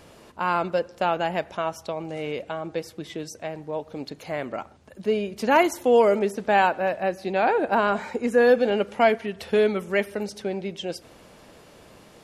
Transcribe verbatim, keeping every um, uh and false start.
um, but uh, they have passed on their um, best wishes and welcome to Canberra. The, today's forum is about, uh, as you know, uh, is urban an appropriate term of reference to Indigenous